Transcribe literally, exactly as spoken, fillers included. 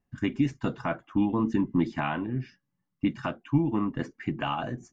Registertrakturen sind mechanisch, die Trakturen des Pedals